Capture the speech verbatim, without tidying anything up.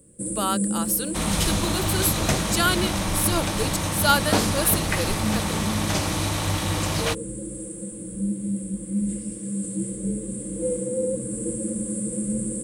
باغ آسُن تہٕ بہٕ گٔژھٕس چانہِ صحبتٕچ سعادت حٲصِل کٔرِتھ ختم۔